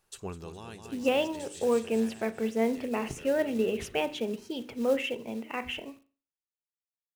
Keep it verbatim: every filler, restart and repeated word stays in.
It's one of the lines. Yang organs represent masculinity, expansion, heat, motion, and action.